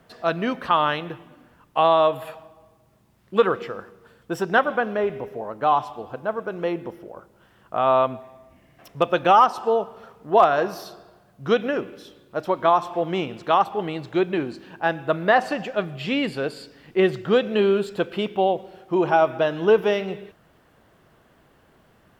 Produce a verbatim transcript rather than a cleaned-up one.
a new kind of literature. This had never been made before. A gospel had never been made before. Um, but the gospel was good news. That's what gospel means. Gospel means good news. And the message of Jesus is good news to people who have been living